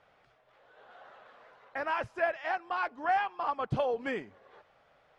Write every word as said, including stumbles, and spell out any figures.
And I said, and my grandmama told me.